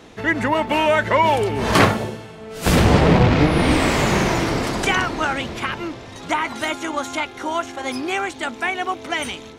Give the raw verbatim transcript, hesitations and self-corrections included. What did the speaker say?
Into a black hole! Don't worry, Captain. That vessel will set course for the nearest available planet.